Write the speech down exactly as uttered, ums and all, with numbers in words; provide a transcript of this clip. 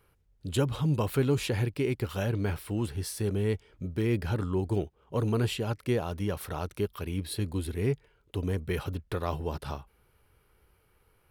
جب ہم بفیلو شہر کے ایک غیر محفوظ حصے میں بے گھر لوگوں اور منشیات کے عادی افراد کے قریب سے گزرے تو میں بے حد ڈرا ہوا تھا۔